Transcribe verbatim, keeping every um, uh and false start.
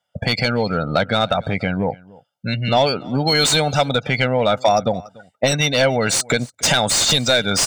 pick and roll 的人来跟他打 pick and roll， 嗯，然后如果又是用他们的 pick and roll 来发动 ，Anthony Edwards 跟 Towns 现在的